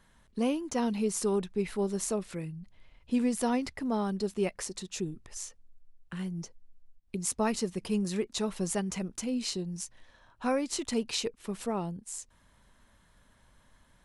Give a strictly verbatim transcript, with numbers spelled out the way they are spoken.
Laying down his sword before the sovereign, he resigned command of the Exeter troops, and, in spite of the king's rich offers and temptations, hurried to take ship for France.